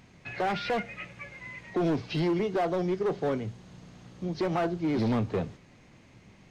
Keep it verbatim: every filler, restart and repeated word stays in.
caixa com o fio ligado ao microfone. Não tinha mais do que isso. E uma antena.